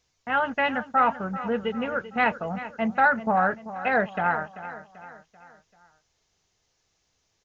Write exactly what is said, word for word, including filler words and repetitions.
Alexander Crawford lived at Newark Castle and Third Part, Ayrshire.